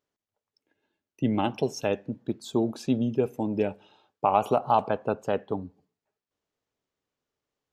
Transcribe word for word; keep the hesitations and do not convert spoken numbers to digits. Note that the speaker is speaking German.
Die Mantelseiten bezog sie wieder von der "Basler Arbeiter-Zeitung".